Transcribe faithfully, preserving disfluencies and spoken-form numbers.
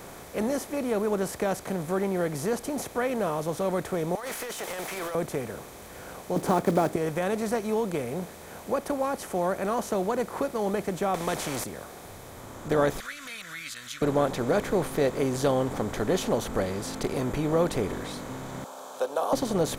In this video, we will discuss converting your existing spray nozzles over to a more efficient M P rotator. We'll talk about the advantages that you will gain, what to watch for, and also what equipment will make the job much easier. There are three main reasons you would want to retrofit a zone from traditional sprays to M P rotators. The nozzles on the